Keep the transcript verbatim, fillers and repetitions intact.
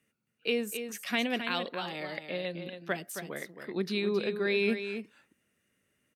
is, is kind of an outlier, outlier in, in Brett's, Brett's work. work. Would you, Would you agree? agree?